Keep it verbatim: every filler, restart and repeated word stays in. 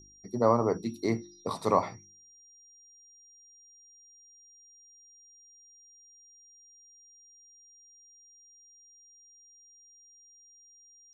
كده وانا بديك ايه اقتراحي.